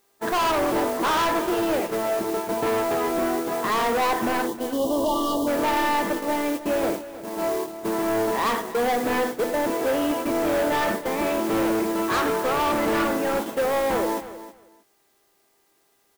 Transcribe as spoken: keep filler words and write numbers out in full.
Cold as hard to hear. I wrap my feet around you like a blanket. I said my different sleep till I thank you. I'm falling on your shore.